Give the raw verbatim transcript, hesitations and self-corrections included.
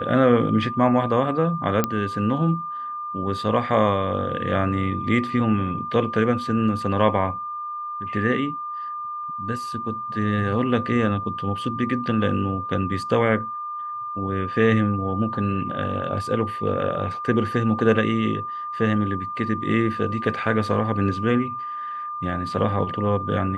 انا مشيت معاهم واحده واحده على قد سنهم. وصراحه يعني لقيت فيهم طالب تقريبا في سن سنه رابعه ابتدائي. بس كنت اقول لك ايه، انا كنت مبسوط بيه جدا لانه كان بيستوعب وفاهم، وممكن آه، اساله في آه، اختبر فهمه كده الاقيه فاهم اللي بيتكتب ايه. فدي كانت حاجه صراحه بالنسبه لي، يعني صراحه قلت له يعني